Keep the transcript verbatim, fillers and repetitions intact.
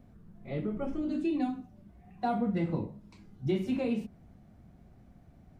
এরপর প্রশ্নবোধক চিহ্ন। তারপর দেখো জেসিকা ইজ